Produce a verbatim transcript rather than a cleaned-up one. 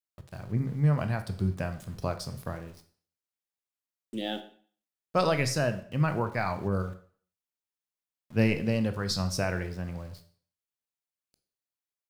that. We we might have to boot them from Plex on Fridays. Yeah. But like I said, it might work out where they they end up racing on Saturdays anyways.